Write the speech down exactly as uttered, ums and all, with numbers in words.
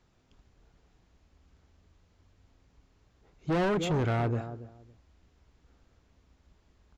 Я очень рада!